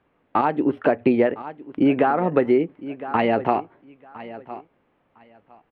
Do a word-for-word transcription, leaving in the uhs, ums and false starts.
आज उसका टीजर ग्यारह बजे आया था आया था आया था